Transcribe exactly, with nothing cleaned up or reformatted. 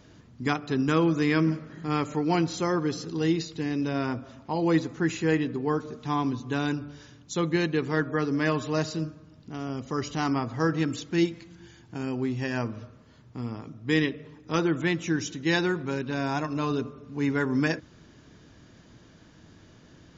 got to know them uh, for one service at least, and uh, always appreciated the work that Tom has done. So good to have heard Brother Mel's lesson. Uh, first time I've heard him speak. Uh, we have uh, been at other ventures together, but uh, I don't know that we've ever met.